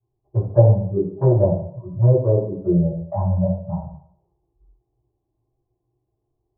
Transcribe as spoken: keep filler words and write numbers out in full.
suspended it till then, with no break between it and the next match.